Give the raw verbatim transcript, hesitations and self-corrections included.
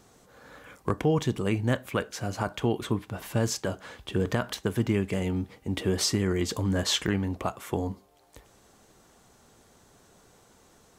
Reportedly, Netflix has had talks with Bethesda to adapt the video game into a series on their streaming platform.